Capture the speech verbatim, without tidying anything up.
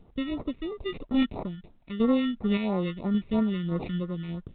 It is the faintest accent, alluring to the olive unfriendliness in the remark.